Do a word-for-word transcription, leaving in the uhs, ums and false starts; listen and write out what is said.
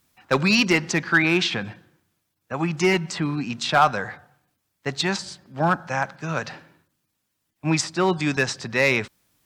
that we did to creation, that we did to each other, that just weren't that good. And we still do this today.